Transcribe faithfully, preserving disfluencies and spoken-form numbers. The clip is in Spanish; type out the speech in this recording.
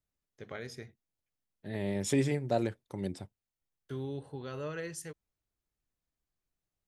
¿Te parece? Eh, sí, sí, dale, comienza. Tu jugador es